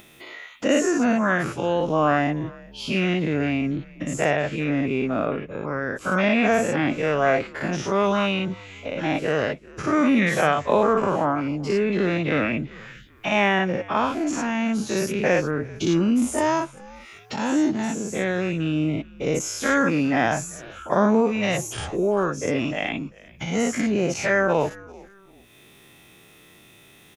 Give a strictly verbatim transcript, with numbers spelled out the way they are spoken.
This is when we're in full-on human-doing instead of humanity mode, where for many of us it meant you're like controlling, it meant you're like proving yourself, overperforming, doing, doing, doing. And oftentimes just because we're doing stuff doesn't necessarily mean it's serving us or moving us towards anything. And this can be a terrible